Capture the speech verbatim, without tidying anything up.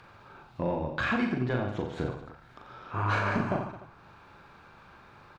어, 칼이 등장할 수 없어요. 아.